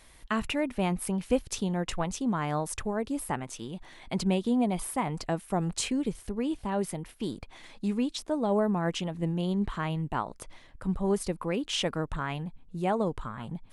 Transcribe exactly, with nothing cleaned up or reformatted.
After advancing fifteen or twenty miles toward Yosemite and making an ascent of from two to three thousand feet, you reach the lower margin of the main pine belt, composed of great sugar pine, yellow pine,